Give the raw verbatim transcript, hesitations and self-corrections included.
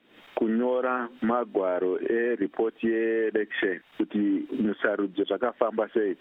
kunyora magwaro eripoti yeelection kuti musarudzo zvakafamba sei.